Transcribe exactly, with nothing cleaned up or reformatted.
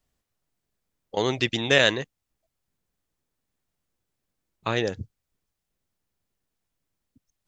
Onun dibinde yani. Aynen.